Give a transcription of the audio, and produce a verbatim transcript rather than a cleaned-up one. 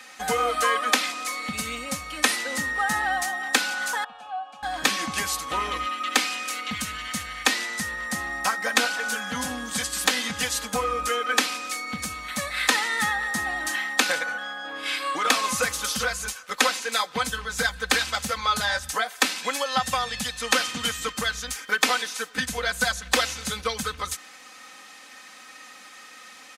World, baby. Me against the world. Me against the world. I got nothing to lose. It's just me against the world, baby. With all this extra stressing, the question I wonder is after death, after my last breath, when will I finally get to rest through this suppression? They punish the people that's asking questions and those that possess.